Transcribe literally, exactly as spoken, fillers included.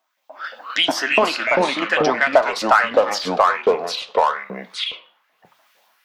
Pizze Lizzo partita giocata da Steinitz.